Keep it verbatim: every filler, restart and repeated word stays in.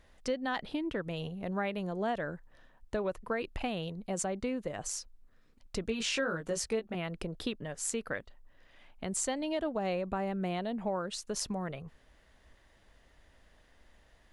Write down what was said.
did not hinder me in writing a letter, though with great pain, as I do this. To be sure, this good man can keep no secret, and sending it away by a man and horse this morning.